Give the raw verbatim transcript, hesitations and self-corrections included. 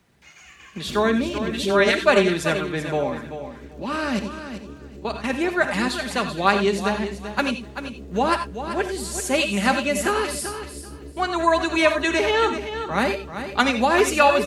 Destroy me, destroy everybody who's ever been born. Why? Well, have you ever asked yourself, why is that? I mean, I mean, what, what does Satan have against us? What in the world did we ever do to him? Right? I mean, why is he always